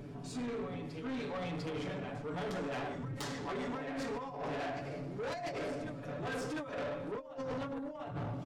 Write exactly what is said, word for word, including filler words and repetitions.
Student orientation. Pre-orientation, remember that. Are you ready to roll? Yeah. Ready? Let's do it. Rule number one.